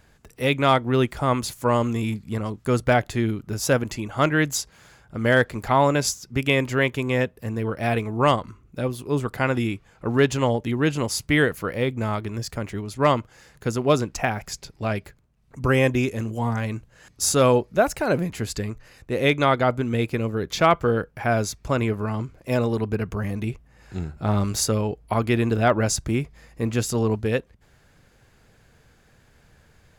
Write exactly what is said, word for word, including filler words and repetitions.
Eggnog really comes from the, you know, goes back to the seventeen hundreds. American colonists began drinking it, and they were adding rum. That was those were kind of the original the original spirit for eggnog in this country was rum, because it wasn't taxed like brandy and wine. So that's kind of interesting. The eggnog I've been making over at Chopper has plenty of rum and a little bit of brandy. Mm. Um, so I'll get into that recipe in just a little bit.